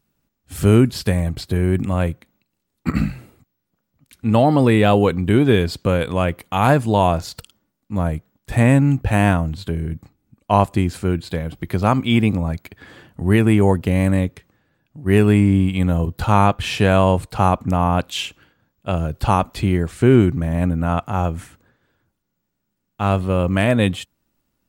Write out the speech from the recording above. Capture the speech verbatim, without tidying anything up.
Food stamps, dude. Like, normally I wouldn't do this, but like I've lost like ten pounds, dude, off these food stamps because I'm eating like really organic, really, you know, top shelf, top notch, uh, top tier food, man. And I, I've, I've uh, managed